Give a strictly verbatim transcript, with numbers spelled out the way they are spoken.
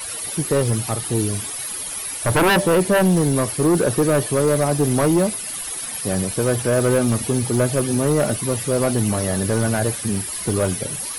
فاهم حرفيا. فطبعا ساعتها ان المفروض اسيبها شويه بعد الميه، يعني اسيبها شويه بدل ما تكون كلها شرب ميه، اسيبها شويه بعد الميه، يعني ده اللي انا عرفته من الست الوالده.